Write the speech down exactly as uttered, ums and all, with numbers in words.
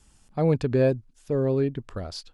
I went to bed thoroughly depressed.